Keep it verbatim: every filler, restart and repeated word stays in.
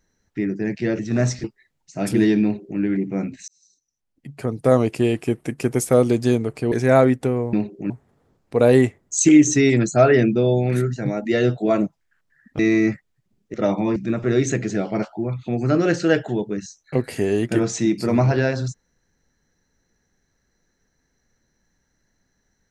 pero tiene que dar una que estaba aquí Sí. leyendo un librito antes. Y contame, ¿qué, qué te, qué te estabas leyendo? ¿Qué ese hábito No, un- por ahí? Sí, sí, me estaba leyendo un libro que se llama Diario Cubano. El trabajo de una periodista que se va para Cuba, como contando la historia de Cuba, pues. Ok, qué Pero sí, pero más allá chimba. de eso,